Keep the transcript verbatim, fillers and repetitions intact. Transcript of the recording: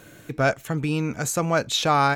But from being a somewhat shy